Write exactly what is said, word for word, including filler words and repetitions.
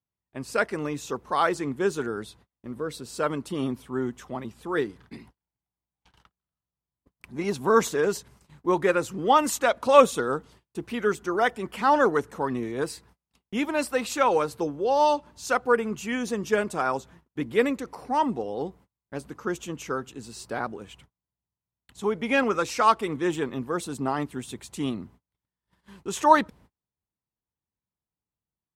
And secondly, surprising visitors in verses seventeen through twenty-three. These verses will get us one step closer to Peter's direct encounter with Cornelius, even as they show us the wall separating Jews and Gentiles beginning to crumble as the Christian church is established. So we begin with a shocking vision in verses nine through sixteen. The story